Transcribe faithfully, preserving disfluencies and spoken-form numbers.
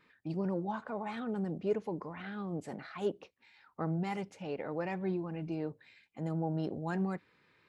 You want to walk around on the beautiful grounds and hike or meditate or whatever you want to do. And then we'll meet one more